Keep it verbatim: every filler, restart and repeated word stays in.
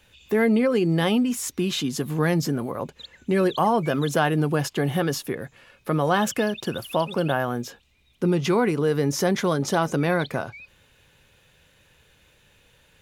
There are nearly ninety species of wrens in the world. Nearly all of them reside in the Western Hemisphere, from Alaska to the Falkland Islands. The majority live in Central and South America.